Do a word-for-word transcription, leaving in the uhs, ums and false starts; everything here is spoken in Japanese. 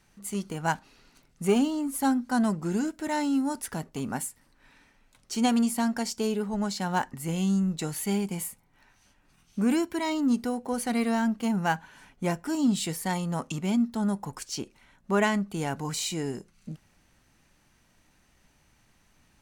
については全員参加のグループ ライン を使っています。ちなみに参加している保護者は全員女性です。グループ ライン に投稿される案件は役員主催のイベントの告知、ボランティア募集、